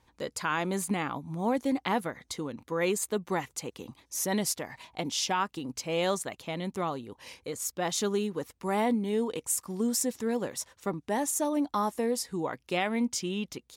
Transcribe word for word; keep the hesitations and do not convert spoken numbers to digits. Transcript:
The time is now more than ever to embrace the breathtaking, sinister, and shocking tales that can enthrall you, especially with brand new exclusive thrillers from best-selling authors who are guaranteed to